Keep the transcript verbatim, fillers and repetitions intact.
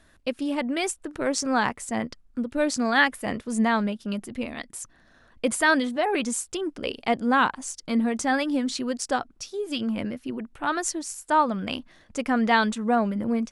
If he had missed the personal accent, the personal accent was now making its appearance. It sounded very distinctly, at last, in her telling him she would stop teasing him if he would promise her solemnly to come down to Rome in the winter.